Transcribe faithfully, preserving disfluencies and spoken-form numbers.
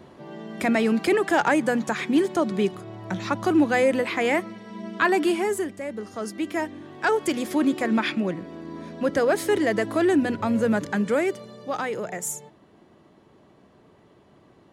كما يمكنك أيضاً تحميل تطبيق الحق المغير للحياة على جهاز التاب الخاص بك أو تليفونك المحمول، متوفر لدى كل من أنظمة أندرويد وآي أو إس.